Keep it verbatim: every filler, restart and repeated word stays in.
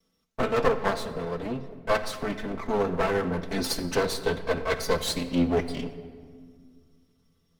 Another possibility, X-Frequent Cool Environment is suggested at X F C E Wiki.